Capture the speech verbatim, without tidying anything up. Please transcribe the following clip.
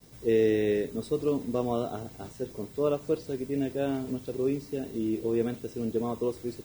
Eh, nosotros vamos a, a hacer con toda la fuerza que tiene acá nuestra provincia y obviamente hacer un llamado a todos los servicios